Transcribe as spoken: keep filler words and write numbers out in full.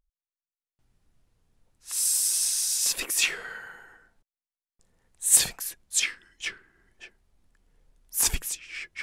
Sphinx. Sphinx. Sphinx.